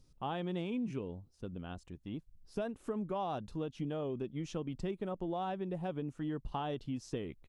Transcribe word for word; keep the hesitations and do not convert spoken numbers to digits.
"I am an angel," said the master thief, "sent from God to let you know that you shall be taken up alive into heaven for your piety's sake."